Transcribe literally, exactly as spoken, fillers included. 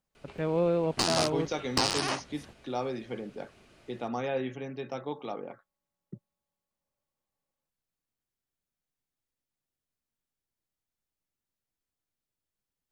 Arte bo... Bakoitzak ematen dizkit klabe diferenteak. Eta maila diferentetako klabeak.